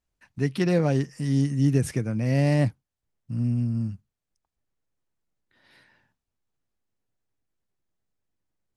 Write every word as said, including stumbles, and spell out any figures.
できればいい、いいですけどね。うん。